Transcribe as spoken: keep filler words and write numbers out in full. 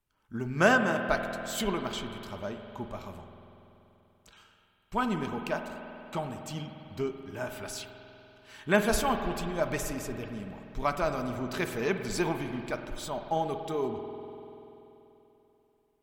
le même impact sur le marché du travail qu'auparavant. Point numéro quatre, qu'en est-il de l'inflation ? L'inflation a continué à baisser ces derniers mois, pour atteindre un niveau très faible de zéro virgule quatre pour cent en octobre